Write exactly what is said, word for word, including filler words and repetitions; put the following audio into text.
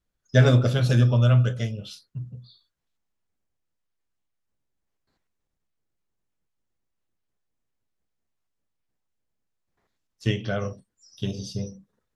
Ya la educación se dio cuando eran pequeños. Sí, claro. Sí, sí, sí.